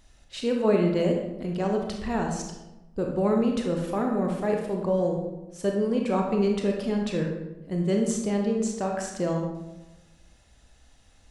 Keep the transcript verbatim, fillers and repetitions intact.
She avoided it and galloped past, but bore me to a far more frightful goal, suddenly dropping into a canter, and then standing stock still.